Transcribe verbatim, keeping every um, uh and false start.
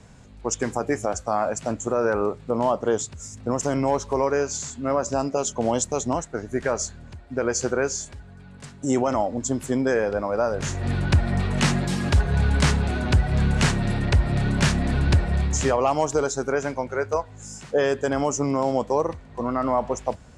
pues que enfatiza esta, esta anchura del, del nuevo A tres. Tenemos también nuevos colores, nuevas llantas como estas, ¿no? Específicas del ese tres y bueno, un sinfín de, de novedades. Si hablamos del ese tres en concreto, eh, tenemos un nuevo motor con una nueva puesta